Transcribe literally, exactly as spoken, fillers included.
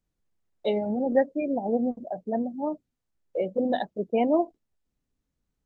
آه، منى زكي اللي عجبني في افلامها آه، فيلم افريكانو.